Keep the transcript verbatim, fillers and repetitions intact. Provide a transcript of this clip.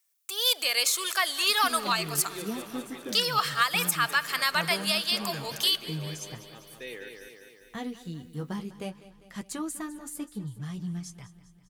ती धेरै शुल्क लिइरहनु भएको छ। के यो हालै छापाखानाबाट ल्याइएको हो कि? ある日呼ばれて課長さんの席に参りました。